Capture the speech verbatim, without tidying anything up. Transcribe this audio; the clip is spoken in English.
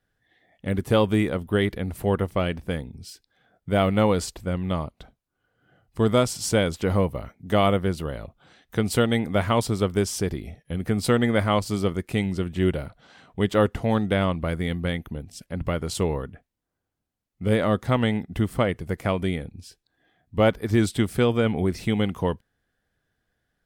and to tell thee of great and fortified things. Thou knowest them not. For thus says Jehovah, God of Israel, concerning the houses of this city, and concerning the houses of the kings of Judah, which are torn down by the embankments and by the sword. They are coming to fight the Chaldeans, but it is to fill them with human corpses.